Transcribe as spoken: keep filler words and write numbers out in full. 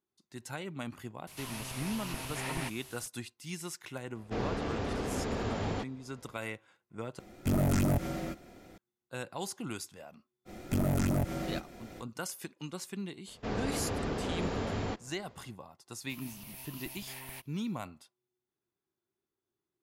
Detail in meinem Privatleben, das niemandem etwas angeht, dass durch dieses kleine Wort, oder dieses, durch diese drei Wörter äh, ausgelöst werden. Ja, und, und, das, und das finde ich höchst intim, sehr privat. Deswegen finde ich, niemand